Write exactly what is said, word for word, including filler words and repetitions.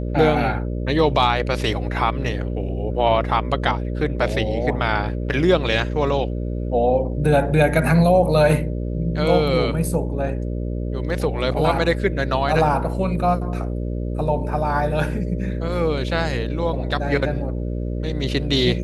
เรื่องอ่าอ่านโยบายภาษีของทรัมป์เนี่ยโหพอทรัมป์ประกาศขึ้นภาโอ้ษีขึ้นมาเป็นเรื่องเลยนะทั่วโลกโอ้เดือดเดือดกันทั้งโลกเลยเโลกอยู่ไม่ออสุขเลยอยู่ไม่สุขเลยเพราะตลาดว่าไม่ได้ขึ้นน้อยๆนะตลาดหุ้นก็ถถล่มทลายเลย เออใช่ร่ วงตกใจยับเยินกันหมด ไม่มีชิ้นดี